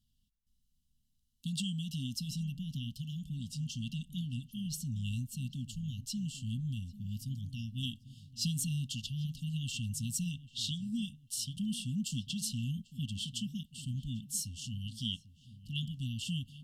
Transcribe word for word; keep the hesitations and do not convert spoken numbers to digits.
根据媒体最新的报道，特朗普已经决定二零二四年再度出马竞选美国总统大位，现在只差他要选择在十一月期中选举之前或者是之后宣布此事而已。特朗普表示，